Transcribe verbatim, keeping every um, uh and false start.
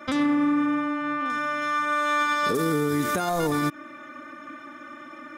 ơi tao